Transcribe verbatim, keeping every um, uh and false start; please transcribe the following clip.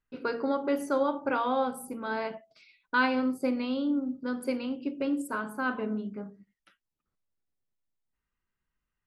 E foi com uma pessoa próxima. É... Ai, eu não sei nem, não sei nem o que pensar, sabe, amiga?